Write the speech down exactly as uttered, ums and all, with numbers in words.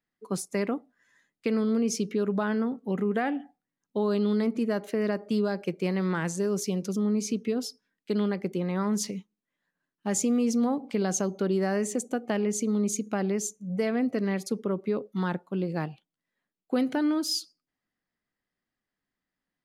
costero que en un municipio urbano o rural, o en una entidad federativa que tiene más de doscientos municipios que en una que tiene once. Asimismo, que las autoridades estatales y municipales deben tener su propio marco legal. Cuéntanos